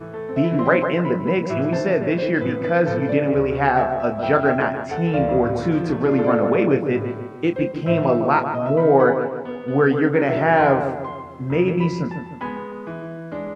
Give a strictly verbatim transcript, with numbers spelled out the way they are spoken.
being right in the mix. And we said this year, because you didn't really have a juggernaut team or two to really run away with it, it became a lot more where you're going to have maybe some